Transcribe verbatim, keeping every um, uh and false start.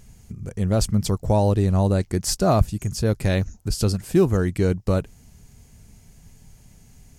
the investments are quality and all that good stuff, you can say, okay, this doesn't feel very good, but